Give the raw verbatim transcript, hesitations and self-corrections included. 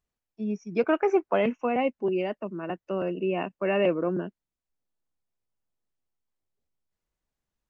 Y sí, yo creo que si por él fuera y pudiera tomar a todo el día, fuera de broma.